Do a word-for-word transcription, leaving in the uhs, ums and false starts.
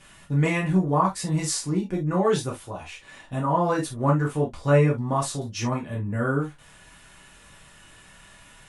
The man who walks in his sleep ignores the flesh and all its wonderful play of muscle, joint, and nerve.